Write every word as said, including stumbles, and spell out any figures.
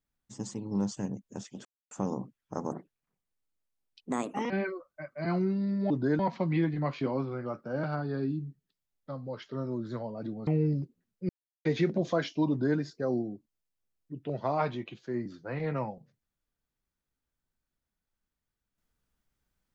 essa segunda série, essa que tu falou agora. Daí, É, é um dele, uma família de mafiosos na Inglaterra, e aí tá mostrando o desenrolar de um. um tem tipo o faz tudo deles, que é o, o Tom Hardy, que fez Venom.